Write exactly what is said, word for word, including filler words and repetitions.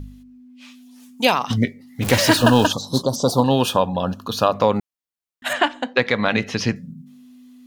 Jaa. M- mikäs se sun uusi, mikäs se sun uusi homma on nyt, kun sä oot on tekemään itsesi